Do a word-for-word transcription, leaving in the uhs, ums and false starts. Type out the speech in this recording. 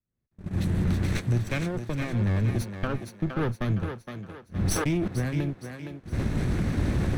The general phenomenon is called superabundance. See random